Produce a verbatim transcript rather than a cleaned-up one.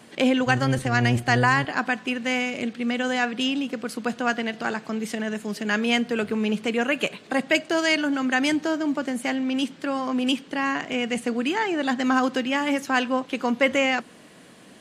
Es el lugar donde se van a instalar a partir del primero de abril y que, por supuesto, va a tener todas las condiciones de funcionamiento y lo que un ministerio requiere. Respecto de los nombramientos de un potencial ministro o ministra eh, de Seguridad y de las demás autoridades, eso es algo que compete a